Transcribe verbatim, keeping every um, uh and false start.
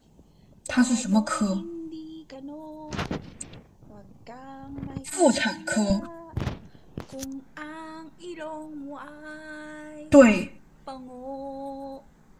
它是什么科？妇产科。对。